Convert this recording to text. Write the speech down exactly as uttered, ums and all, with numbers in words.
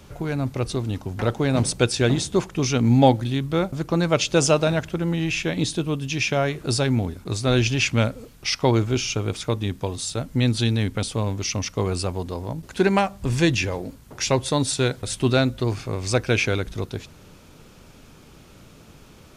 Brakuje nam pracowników, brakuje nam specjalistów, którzy mogliby wykonywać te zadania, którymi się Instytut dzisiaj zajmuje. Znaleźliśmy szkoły wyższe we wschodniej Polsce, między innymi Państwową Wyższą Szkołę Zawodową, który ma wydział kształcący studentów w zakresie elektrotechniki.